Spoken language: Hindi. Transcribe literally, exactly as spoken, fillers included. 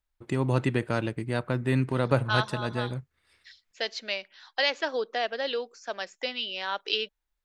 होती है वो बहुत ही बेकार लगेगी, आपका दिन पूरा हाँ बर्बाद हाँ चला हाँ, जाएगा। सच में। और ऐसा होता है, पता है, लोग समझते नहीं है। आप एक